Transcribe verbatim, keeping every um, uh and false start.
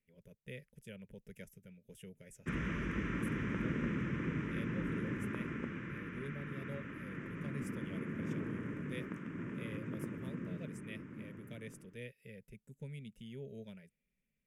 にわたってこちらのポッドキャストでもご紹介させていただいておりますけれども、えー、モーフルはですね、ルーマニアの、えー、ブカレストにある会社ということで、えーまあ、そのファウンダーがですね、えー、ブカレストで、えー、テックコミュニティをオーガナイズ